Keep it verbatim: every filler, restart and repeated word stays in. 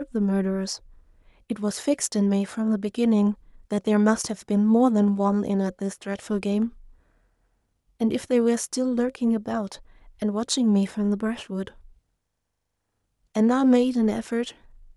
the murderers. It was fixed in me from the beginning that there must have been more than one in at this dreadful game. And if they were still lurking about and watching me from the brushwood. And I made an effort